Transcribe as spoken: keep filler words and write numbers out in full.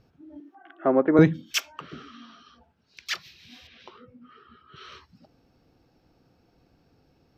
ആ മതി മതി.